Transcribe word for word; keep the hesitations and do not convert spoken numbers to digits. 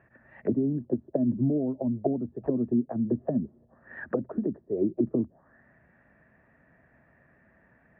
It aims to spend more on border security and defense, but critics say it will